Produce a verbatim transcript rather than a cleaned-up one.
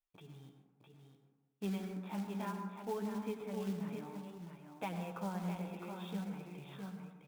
이는 자기가 온 세상에 있나요? 땅에 거하는 자들을 시험할 때야.